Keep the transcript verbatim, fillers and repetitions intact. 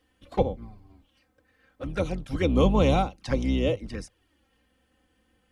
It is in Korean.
코 언덕 한 두 개 넘어야 자기의 이제